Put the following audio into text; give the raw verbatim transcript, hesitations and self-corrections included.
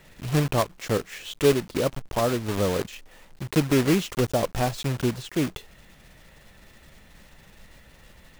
Hintop Church stood at the upper part of the village, and could be reached without passing through the street.